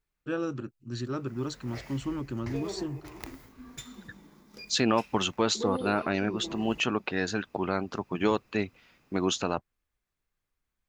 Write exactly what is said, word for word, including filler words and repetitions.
Voy a las ver- decir las verduras que más consumo, que más me gusten. Sí, no, por supuesto, ¿verdad? A mí me gusta mucho lo que es el culantro coyote, me gusta la